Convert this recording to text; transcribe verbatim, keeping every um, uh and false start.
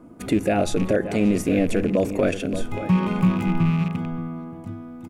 two thousand thirteen is the answer to both questions.